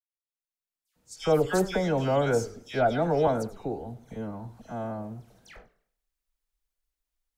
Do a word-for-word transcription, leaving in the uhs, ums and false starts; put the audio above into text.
So the first thing you'll notice, yeah, number one, it's cool, you know. Um,